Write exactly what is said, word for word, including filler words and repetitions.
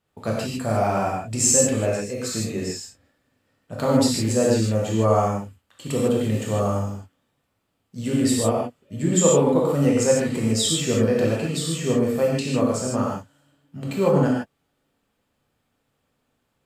katika decentralized exchanges. Na kama msikilizaji unajua kitu ambacho kinaitwa Uniswap. Uniswap wamekuwa kufanya exactly kwenye Sushi wameleta, lakini Sushi wamefine tune wakasema mkiwa mna